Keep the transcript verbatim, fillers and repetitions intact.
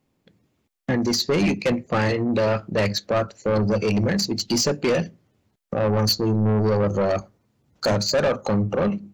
And this way you can find uh, the X path for the elements which disappear uh, once we move our uh, cursor or control